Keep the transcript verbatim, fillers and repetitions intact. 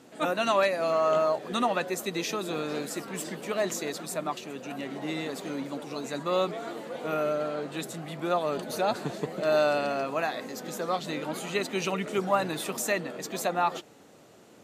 Euh, non, non, ouais, euh, non, non, on va tester des choses, euh, c'est plus culturel, c'est est-ce que ça marche Johnny Hallyday, est-ce qu'ils vendent toujours des albums, euh, Justin Bieber, euh, tout ça. Euh, voilà, est-ce que ça marche des grands sujets, est-ce que Jean-Luc Lemoyne sur scène, est-ce que ça marche?